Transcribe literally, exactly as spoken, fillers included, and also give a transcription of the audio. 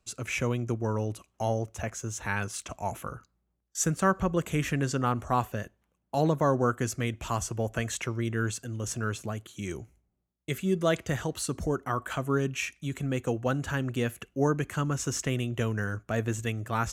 of showing the world all Texas has to offer. Since our publication is a nonprofit, all of our work is made possible thanks to readers and listeners like you. If you'd like to help support our coverage, you can make a one-time gift or become a sustaining donor by visiting glass